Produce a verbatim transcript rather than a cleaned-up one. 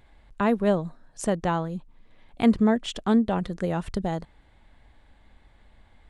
"I will," said Dolly, and marched undauntedly off to bed.